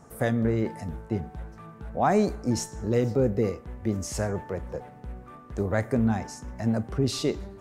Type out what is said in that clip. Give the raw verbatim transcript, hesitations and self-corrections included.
family and team. Why is Labor Day being celebrated? To recognize and appreciate